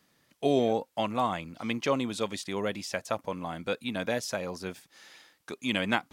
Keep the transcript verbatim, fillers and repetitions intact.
or yeah. online. I mean, Johnny was obviously already set up online, but, you know, their sales have, you know, in that